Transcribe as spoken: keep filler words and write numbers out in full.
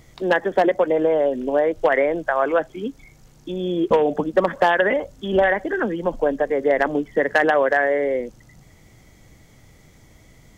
Nacho sale ponerle nueve y cuarenta o algo así, y o un poquito más tarde, y la verdad es que no nos dimos cuenta que ya era muy cerca a la hora de